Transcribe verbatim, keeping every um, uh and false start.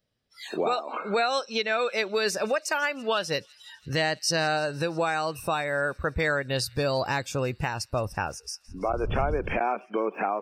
Wow. Well, well, you know, it was, what time was it that uh, the wildfire preparedness bill actually passed both houses? By the time it passed both houses,